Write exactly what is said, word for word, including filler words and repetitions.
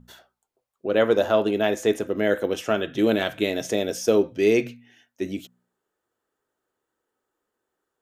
whatever the hell the United States of America was trying to do in Afghanistan is so big that you